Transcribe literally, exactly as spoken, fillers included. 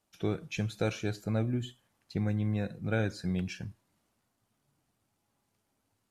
что чем старше я становлюсь, тем они мне нравятся меньше.